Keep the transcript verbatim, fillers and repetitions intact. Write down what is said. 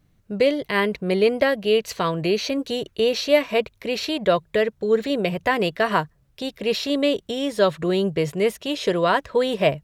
Bill and Melinda Gates foundation की Asia head कृषि doctor पूर्वी मेहता ने कहा कि कृषि में ईज़ ऑफ़ डूइंग बिज़नेस की शुरूआत हुई है।